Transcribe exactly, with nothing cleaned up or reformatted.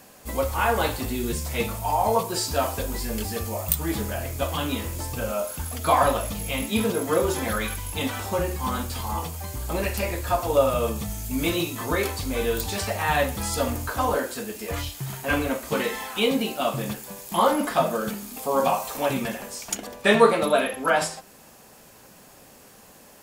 What I like to do is take all of the stuff that was in the Ziploc freezer bag, the onions, the garlic, and even the rosemary, and put it on top. I'm going to take a couple of mini grape tomatoes just to add some color to the dish, and I'm going to put it in the oven, uncovered, for about twenty minutes. Then we're going to let it rest